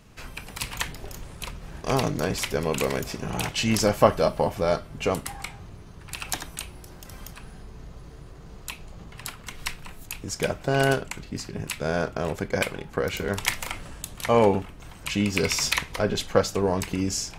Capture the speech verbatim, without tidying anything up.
Oh, nice demo by my team. Oh, jeez, I fucked up off that jump. He's got that, but he's gonna hit that. I don't think I have any pressure. Oh, Jesus. I just pressed the wrong keys.